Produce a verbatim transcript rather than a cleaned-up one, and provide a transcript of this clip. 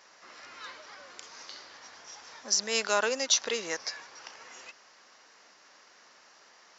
змей горыныч привет